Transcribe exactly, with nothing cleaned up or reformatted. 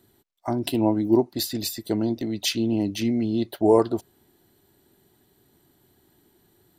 Anche i nuovi gruppi stilisticamente vicini ai Jimmy Eat World